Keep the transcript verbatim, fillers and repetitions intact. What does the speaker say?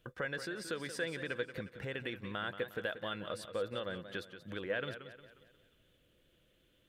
apprentices. So we're seeing a bit of a competitive market for that one, I suppose, not on just Willie Adams.